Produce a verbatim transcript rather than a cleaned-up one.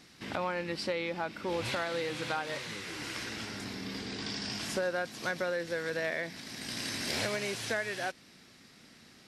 I wanted to show you how cool Charlie is about it. So that's my brother's over there. And when he started up